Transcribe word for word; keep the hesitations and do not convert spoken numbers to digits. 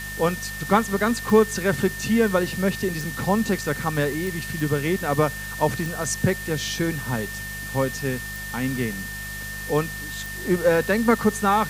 Und du kannst mal ganz kurz reflektieren, weil ich möchte in diesem Kontext, da kann man ja ewig viel überreden, aber auf diesen Aspekt der Schönheit heute eingehen. Und äh, denk mal kurz nach,